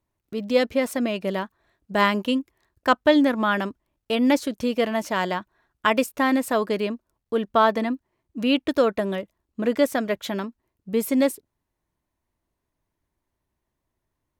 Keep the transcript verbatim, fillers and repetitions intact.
വിദ്യാഭ്യാസ മേഖല, ബാങ്കിങ്, കപ്പൽ നിർമ്മാണം, എണ്ണ ശുദ്ധീകരണശാല, അടിസ്ഥാന സൗകര്യം, ഉൽപ്പാദനം, വീട്ടുതോട്ടങ്ങൾ, മൃഗസംരക്ഷണം, ബിസിനസ്